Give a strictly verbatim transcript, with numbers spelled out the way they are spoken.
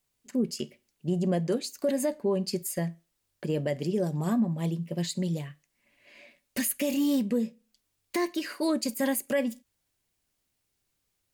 «Футик, видимо, дождь скоро закончится», — приободрила мама маленького шмеля. «Поскорей бы! Так и хочется расправить